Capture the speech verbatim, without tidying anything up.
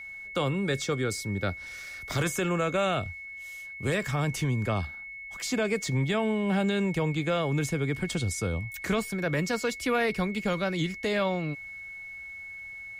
했던 매치업이었습니다. 바르셀로나가 왜 강한 팀인가 확실하게 증명하는 경기가 오늘 새벽에 펼쳐졌어요. 그렇습니다. 맨체스터 시티와의 경기 결과는 일 대 영.